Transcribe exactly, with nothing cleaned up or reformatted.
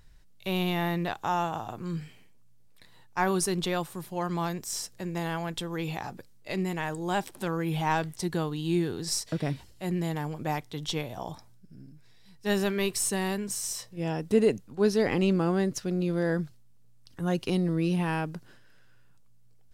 And um, I was in jail for four months, and then I went to rehab. And then I left the rehab to go use. Okay. And then I went back to jail. Does it make sense? Yeah. Did it, was there any moments when you were like in rehab